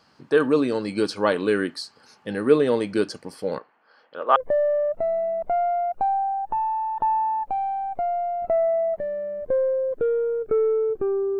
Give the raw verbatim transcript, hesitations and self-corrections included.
they're really only good to write lyrics, and they're really only good to perform. And a lot